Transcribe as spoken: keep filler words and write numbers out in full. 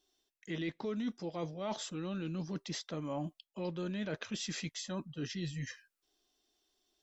Il est connu pour avoir, selon le Nouveau Testament, ordonné la crucifixion de Jésus.